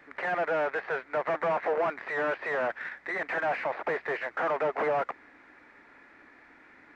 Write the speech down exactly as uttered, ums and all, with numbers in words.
Canada, this is November Alpha one, Sierra Sierra, the International Space Station. Colonel Doug Wheelock.